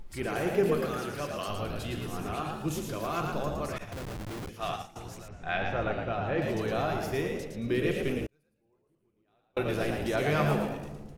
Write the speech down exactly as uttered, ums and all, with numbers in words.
किराए के मकान का बावर्ची खाना खुशगवार तौर पर था। ऐसा लगता है गोया इसे मेरे पिंटरेस्ट पर डिजाइन किया गया हो।